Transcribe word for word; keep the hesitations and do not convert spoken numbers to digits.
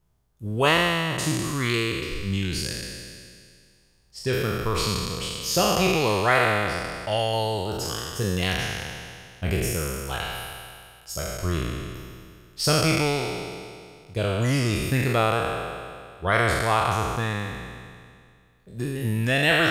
When to create music. It's different person to person. Some people are writers all the time. It's a natural. Like it's their laugh. It's like breathing. Some people gotta really think about it. Writer's block is a thing. And then everything.